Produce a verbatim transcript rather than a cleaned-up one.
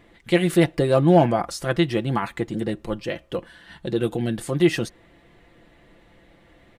che riflette la nuova strategia di marketing del progetto. The Document Foundation